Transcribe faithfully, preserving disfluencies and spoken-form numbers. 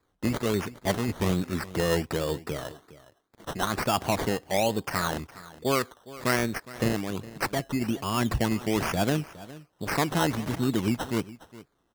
These days, everything is go, go, go. Non-stop hustle all the time. Work, friends, family, expect you to be on twenty-four seven? Well, sometimes you just need to reach for